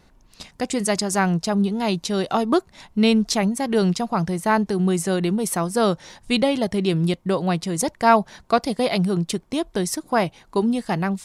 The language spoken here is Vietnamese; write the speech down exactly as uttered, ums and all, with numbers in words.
Các chuyên gia cho rằng trong những ngày trời oi bức nên tránh ra đường trong khoảng thời gian từ mười giờ đến mười sáu giờ vì đây là thời điểm nhiệt độ ngoài trời rất cao, có thể gây ảnh hưởng trực tiếp tới sức khỏe cũng như khả năng